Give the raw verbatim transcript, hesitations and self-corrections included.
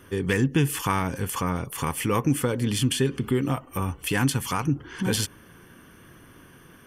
hvalpe fra, fra, fra flokken, før de ligesom selv begynder at fjerne sig fra den. Ja. Altså,